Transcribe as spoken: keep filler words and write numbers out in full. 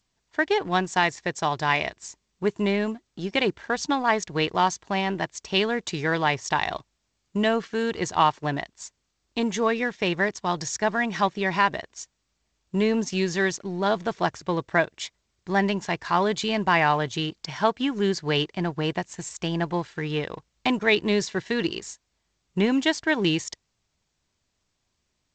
Forget one-size-fits-all diets. With Noom, you get a personalized weight loss plan that's tailored to your lifestyle. No food is off limits. Enjoy your favorites while discovering healthier habits. Noom's users love the flexible approach, blending psychology and biology to help you lose weight in a way that's sustainable for you. And great news for foodies. Noom just released